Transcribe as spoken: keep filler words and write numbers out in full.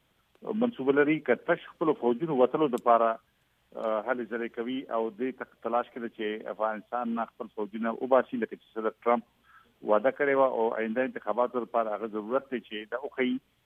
منصوبه لري کتش خپل فوجونو وتلو د لپاره هلي ځلې کوي او د تلاش کوي چې افغانستان نه خپل فوجونه وباسي لکه چې صدر ټرمپ وعده کړی و او آینده انتخاباتو لپاره هغه ضرورت دی چې دا وخی